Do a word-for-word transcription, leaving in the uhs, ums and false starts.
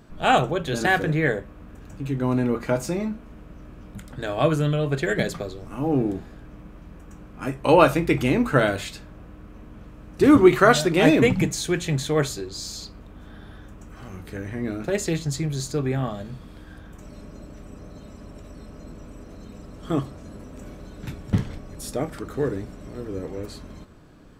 Oh, what just benefit. happened here? I think you're going into a cutscene? No, I was in the middle of a Tear Guys puzzle. Oh. I Oh, I think the game crashed. Dude, we crashed the game. I think it's switching sources. Okay, hang on. PlayStation seems to still be on. Huh. It stopped recording, whatever that was.